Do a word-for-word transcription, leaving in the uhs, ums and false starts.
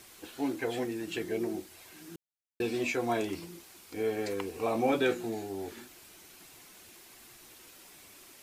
spun că unii zice că nu devin și eu mai e, la modă cu